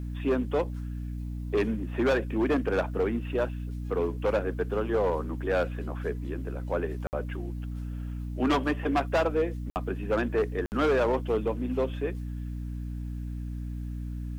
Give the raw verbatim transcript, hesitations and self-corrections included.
ciento en, se iba a distribuir entre las provincias productoras de petróleo nucleadas en OFEPI, entre las cuales estaba Chubut. Unos meses más tarde, más precisamente el nueve de agosto del dos mil doce,